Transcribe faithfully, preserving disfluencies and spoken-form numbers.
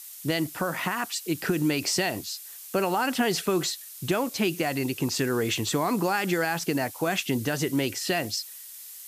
then perhaps it could make sense. But a lot of times folks don't take that into consideration. So I'm glad you're asking that question. Does it make sense?